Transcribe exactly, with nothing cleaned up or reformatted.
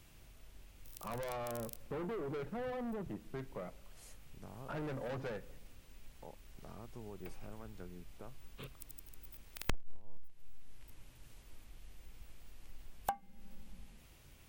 아마 너도 오늘 사용한 적이 있을 거야. 나? 아니면 어제. 어, 나도 어제 사용한 적이 있다? 어.